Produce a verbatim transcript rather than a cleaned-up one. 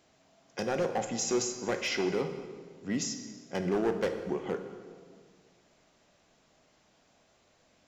Another officer's right shoulder, wrist, and lower back were hurt.